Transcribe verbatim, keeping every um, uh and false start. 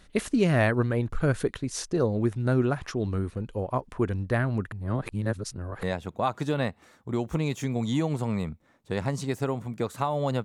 If the air remained perfectly still with no lateral movement or upward and downward, 네, 하셨고, 아, 그 전에 우리 오프닝의 주인공 이용성님, 저희 한식의 새로운 품격 사홍원 협